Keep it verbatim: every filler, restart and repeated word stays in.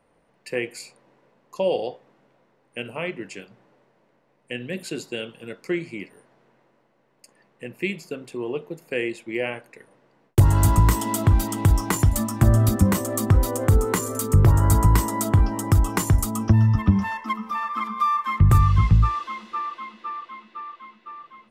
takes coal and hydrogen and mixes them in a preheater and feeds them to a liquid phase reactor.